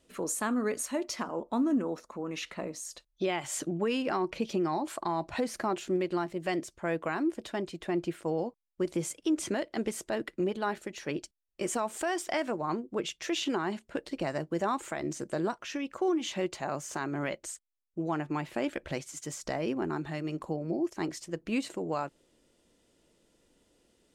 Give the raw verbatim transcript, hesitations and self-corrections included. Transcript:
for St Moritz Hotel on the North Cornish coast. Yes, we are kicking off our Postcards from Midlife events programme for twenty twenty-four with this intimate and bespoke midlife retreat. It's our first ever one, which Trish and I have put together with our friends at the luxury Cornish Hotel St Moritz, one of my favourite places to stay when I'm home in Cornwall, thanks to the beautiful wild